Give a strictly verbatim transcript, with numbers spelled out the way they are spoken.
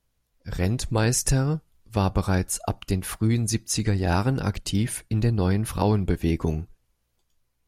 Rentmeister war bereits ab den frühen siebziger Jahren aktiv in der Neuen Frauenbewegung.